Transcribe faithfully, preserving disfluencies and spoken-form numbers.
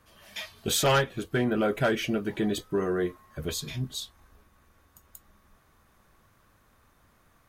The site has been the location of the Guinness Brewery ever since.